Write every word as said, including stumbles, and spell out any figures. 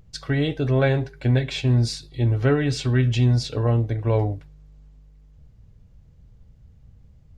It has created land connections in various regions around the globe.